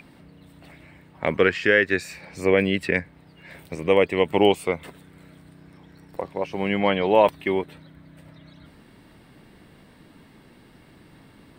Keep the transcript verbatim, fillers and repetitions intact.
Обращайтесь, звоните, задавайте вопросы. К вашему вниманию лапки вот.